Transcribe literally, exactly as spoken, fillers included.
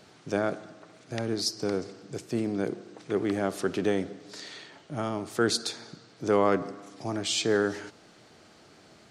That that is the, the theme that, that we have for today. Um, first, though, I want to share